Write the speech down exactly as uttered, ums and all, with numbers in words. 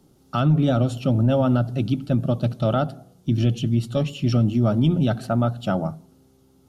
Anglia rozciągnęła nad Egiptem protektorat i w rzeczywistości rządziła nim jak sama chciała.